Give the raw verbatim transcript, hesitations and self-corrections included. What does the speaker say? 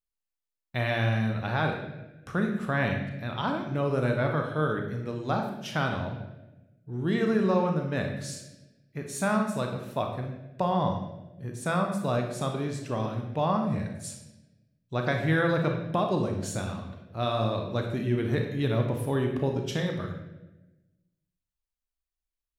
and I had it pretty cranked. And I don't know that I've ever heard in the left channel, really low in the mix, it sounds like a fucking bong. It sounds like somebody's drawing bong hits. Like I hear like a bubbling sound, uh, like that you would hit, you know, before you pull the chamber.